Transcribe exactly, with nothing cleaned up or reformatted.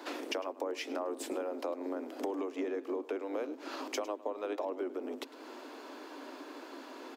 ճանապարհի շինարարությունները ընթանում են բոլոր երեք լոտերում էլ, ճանապարհների տարբեր բնույթ